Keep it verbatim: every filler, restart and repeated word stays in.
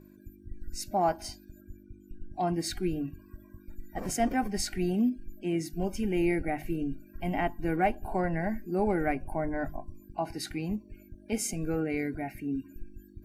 spots on the screen. At the center of the screen is multi-layer graphene, and at the right corner, lower right corner of the screen, is single layer graphene.